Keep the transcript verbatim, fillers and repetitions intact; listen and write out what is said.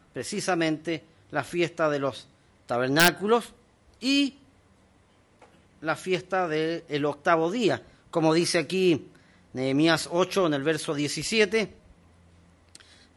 precisamente la fiesta de los tabernáculos y la fiesta del octavo día, como dice aquí Nehemías ocho en el verso diecisiete,